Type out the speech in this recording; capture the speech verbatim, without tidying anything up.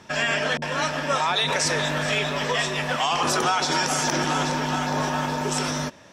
عليك يا سيدي. اه ما سمعش لسه.